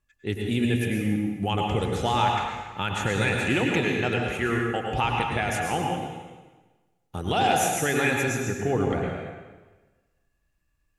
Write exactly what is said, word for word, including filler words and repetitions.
If, even if you want to put a clock on Trey Lance, you don't get another pure pocket passer only. Unless Trey Lance isn't your quarterback.